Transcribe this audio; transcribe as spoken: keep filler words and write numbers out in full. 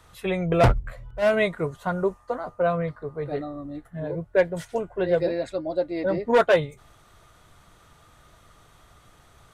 Ceiling black, panoramic রূপ, sunroof তো না, প্যানোরামিক রূপ। এই যে হ্যাঁ, রূপটা একদম ফুল খুলে যাবে, আসলে মজাটি এটাই পুরোটাই।